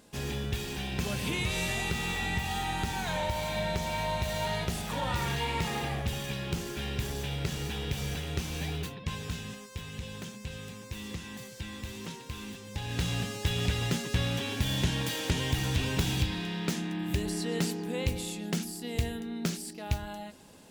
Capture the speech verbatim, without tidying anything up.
But here it's quiet. This is patience in the sky.